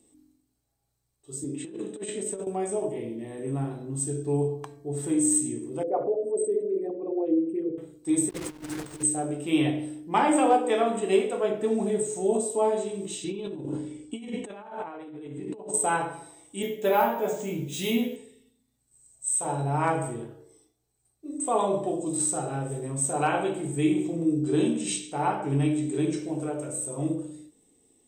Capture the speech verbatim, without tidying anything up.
Estou sentindo que estou esquecendo mais alguém, né? Ali na, no setor ofensivo. Daqui a pouco vocês me lembram aí que eu tenho certeza que vocês sabem quem é. Mas a lateral direita vai ter um reforço argentino. E trata, lembrei, Vitor Sá. E trata-se de Saravia. Vamos falar um pouco do Saravia, né? O Saravia que veio como um grande destaque, né? De grande contratação.